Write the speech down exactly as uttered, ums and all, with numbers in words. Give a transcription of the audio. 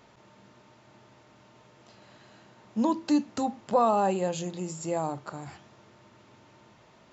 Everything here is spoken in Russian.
ну ты тупая железяка